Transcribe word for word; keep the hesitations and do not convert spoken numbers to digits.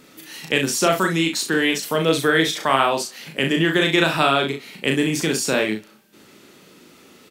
and the suffering that he experienced from those various trials, and then you're going to get a hug, and then he's going to say,